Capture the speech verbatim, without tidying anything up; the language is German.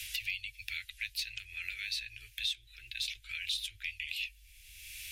die wenigen Parkplätze normalerweise nur Besuchern des Lokals zugänglich.